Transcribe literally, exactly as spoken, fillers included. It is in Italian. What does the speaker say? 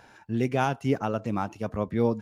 legati alla tematica proprio